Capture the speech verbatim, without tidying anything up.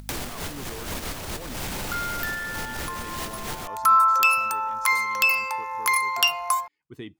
with a